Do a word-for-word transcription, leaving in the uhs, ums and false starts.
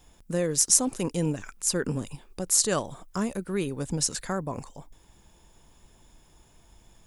There's something in that, certainly, but still, I agree with Missus Carbuncle.